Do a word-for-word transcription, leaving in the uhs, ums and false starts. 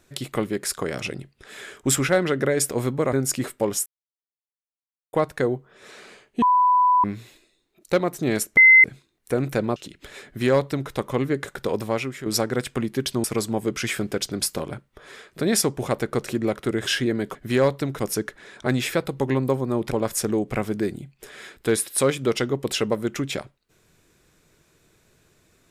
jakichkolwiek skojarzeń. Usłyszałem, że gra jest o wyborach prezydenckich w Polsce. Kładkę i temat nie jest ten temat. Wie o tym ktokolwiek, kto odważył się zagrać polityczną z rozmowy przy świątecznym stole. To nie są puchate kotki, dla których szyjemy. Wie o tym kocyk, ani światopoglądowo neutrala w celu uprawy dyni. To jest coś, do czego potrzeba wyczucia.